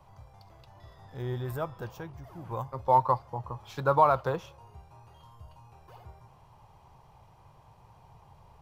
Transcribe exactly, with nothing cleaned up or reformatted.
Et les herbes, t'as check du coup ou pas? Non, pas encore, pas encore. Je fais d'abord la pêche.